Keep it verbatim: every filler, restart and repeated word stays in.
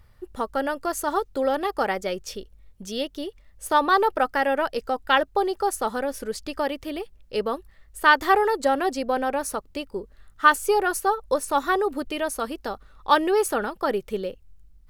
ଫକନଙ୍କ ସହ ତୁଳନା କରାଯାଇଛି, ଯିଏକି ସମାନ ପ୍ରକାରର ଏକ କାଳ୍ପନିକ ସହର ସୃଷ୍ଟି କରିଥିଲେ ଏବଂ ସାଧାରଣ ଜନଜୀବନର ଶକ୍ତିକୁ ହାସ୍ୟରସ ଓ ସହାନୁଭୂତିର ସହିତ ଅନ୍ୱେଷଣ କରିଥିଲେ ।